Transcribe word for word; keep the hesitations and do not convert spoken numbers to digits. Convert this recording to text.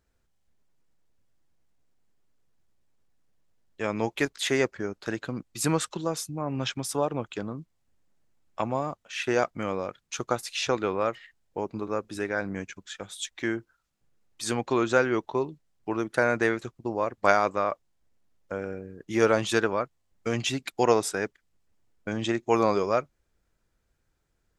Ya Nokia şey yapıyor. Telekom bizim Askull'la aslında anlaşması var Nokia'nın. Ama şey yapmıyorlar. Çok az kişi alıyorlar. Onda da bize gelmiyor çok şey az. Çünkü bizim okul özel bir okul. Burada bir tane devlet okulu var. Bayağı da e, iyi öğrencileri var. Öncelik orası hep. Öncelik oradan alıyorlar.